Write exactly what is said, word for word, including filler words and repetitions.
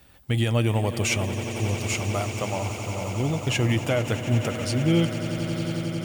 még ilyen nagyon óvatosan, óvatosan bántam a, a dolgok, és ahogy így teltek, múltak az idők,